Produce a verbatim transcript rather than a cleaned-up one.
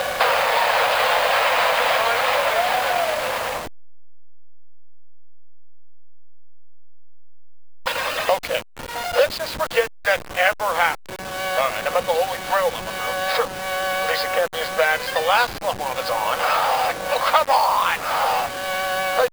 Okay, let's just forget that ever happened. Alright, about the Holy Grail level now. Sure. At least it can't be as bad as the last level I was on. Oh, come on!